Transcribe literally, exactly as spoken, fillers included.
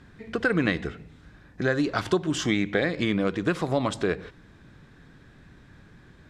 Το Terminator. Δηλαδή αυτό που σου είπε είναι ότι δεν φοβόμαστε